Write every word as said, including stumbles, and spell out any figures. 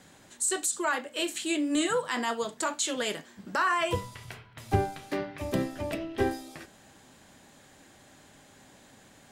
Subscribe if you're new, and I will talk to you later. Bye!